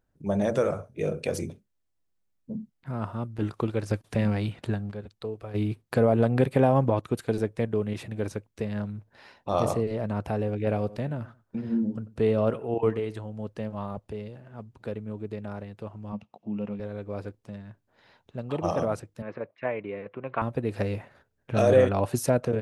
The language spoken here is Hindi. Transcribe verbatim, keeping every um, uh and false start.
मन है तेरा या क्या सीन? हाँ हाँ बिल्कुल कर सकते हैं भाई। लंगर तो भाई करवा, लंगर के अलावा हम बहुत कुछ कर सकते हैं। डोनेशन कर सकते हैं हम, हाँ। जैसे अनाथालय वगैरह होते हैं ना, उन हम्म। पे। और ओल्ड एज होम होते हैं वहाँ पे। अब गर्मियों के दिन आ रहे हैं तो हम वहाँ पे कूलर वगैरह लगवा सकते हैं। लंगर भी करवा हाँ। सकते हैं। वैसे अच्छा आइडिया है। तूने कहाँ पे देखा ये लंगर अरे वाला? ऑफिस से आते हुए?